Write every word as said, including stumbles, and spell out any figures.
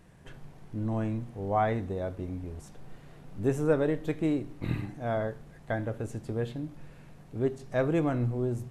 knowing why they are being used. This is a very tricky uh, kind of a situation which everyone who is